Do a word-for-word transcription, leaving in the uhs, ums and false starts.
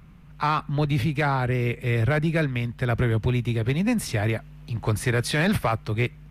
a modificare eh, radicalmente la propria politica penitenziaria, in considerazione del fatto che